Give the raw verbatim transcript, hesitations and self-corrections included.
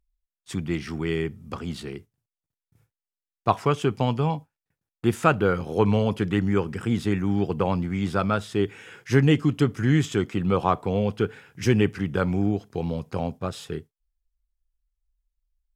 sous des jouets brisés. Parfois, cependant, les fadeurs remontent des murs gris et lourds d'ennuis amassés. Je n'écoute plus ce qu'ils me racontent, je n'ai plus d'amour pour mon temps passé.